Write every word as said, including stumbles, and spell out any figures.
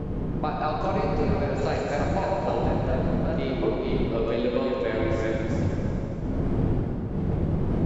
But according to the website, Bangkok told them that it would be available very soon.